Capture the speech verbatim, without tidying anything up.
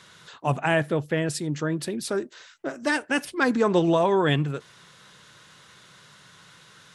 of A F L Fantasy and Dream Team. So that that's maybe on the lower end of the